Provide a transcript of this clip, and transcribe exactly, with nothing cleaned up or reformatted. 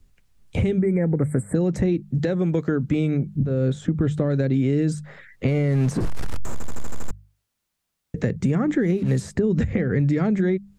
him being able to facilitate, Devin Booker being the superstar that he is, and that DeAndre Ayton is still there, and DeAndre Ayton